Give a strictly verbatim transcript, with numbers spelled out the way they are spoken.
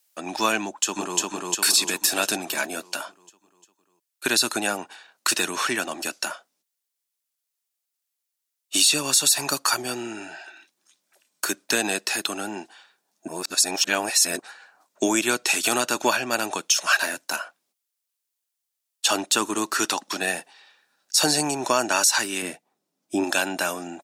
연구할 목적으로 그 집에 드나드는 게 아니었다. 그래서 그냥 그대로 흘려넘겼다. 이제 와서 생각하면 그때 내 태도는 오히려 대견하다고 할 만한 것 중 하나였다. 전적으로 그 덕분에 선생님과 나 사이에 인간다운